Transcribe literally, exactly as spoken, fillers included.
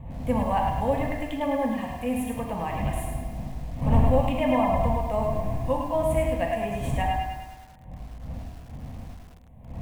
デモは暴力的なものに発展することもあります。この抗議デモはもともと香港政府が提示した